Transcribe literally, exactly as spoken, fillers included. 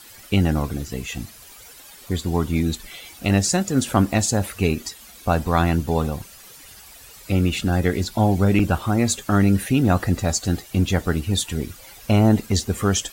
in an organization. Here's the word used in a sentence from S F Gate by Brian Boyle. Amy Schneider is already the highest earning female contestant in Jeopardy history and is the first